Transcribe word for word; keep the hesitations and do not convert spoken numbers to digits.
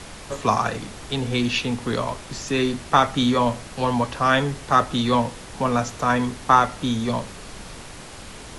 Fly in Haitian Creole. You say papillon one more time, papillon one last time, papillon.